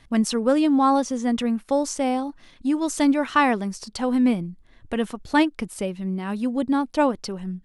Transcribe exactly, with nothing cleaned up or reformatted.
When Sir William Wallace is entering full sail, you will send your hirelings to tow him in, but if a plank could save him now, you would not throw it to him.